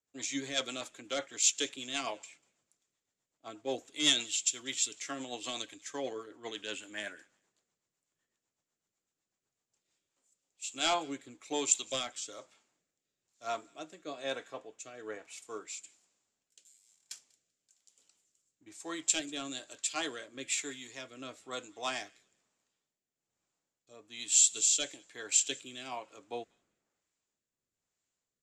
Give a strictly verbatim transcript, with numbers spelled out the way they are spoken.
as you have enough conductors sticking out on both ends to reach the terminals on the controller, it really doesn't matter. So now we can close the box up. Um, I think I'll add a couple tie wraps first. Before you tighten down that, a tie wrap, make sure you have enough red and black of these, the second pair sticking out of both